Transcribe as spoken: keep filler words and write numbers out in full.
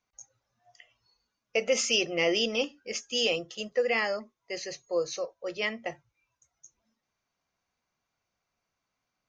Es decir, Nadine es tía en quinto grado de su esposo Ollanta.